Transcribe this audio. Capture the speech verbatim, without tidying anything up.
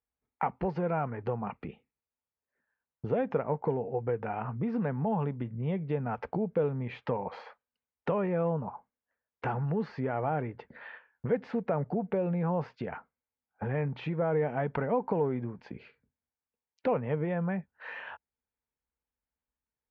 a pozeráme do mapy. Zajtra okolo obeda by sme mohli byť niekde nad kúpeľmi Štós. To je ono. Tam musia variť. Veď sú tam kúpeľní hostia. Len či varia aj pre okolo idúcich. To nevieme,